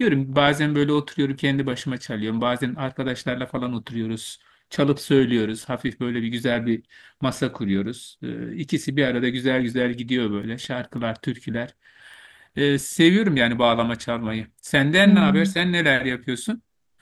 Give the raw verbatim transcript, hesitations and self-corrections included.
Diyorum bazen böyle oturuyorum kendi başıma çalıyorum. Bazen arkadaşlarla falan oturuyoruz. Çalıp söylüyoruz. Hafif böyle bir güzel bir masa kuruyoruz. Ee, ikisi bir arada güzel güzel gidiyor böyle. Şarkılar, türküler. Ee, seviyorum yani bağlama çalmayı. Senden ne haber? Hmm. Sen neler yapıyorsun?